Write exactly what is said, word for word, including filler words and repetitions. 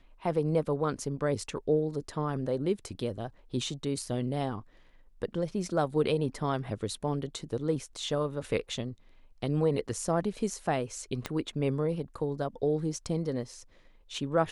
Having never once embraced her all the time they lived together, he should do so now. But Letty's love would any time have responded to the least show of affection, and when at the sight of his face, into which memory had called up all his tenderness, she rushed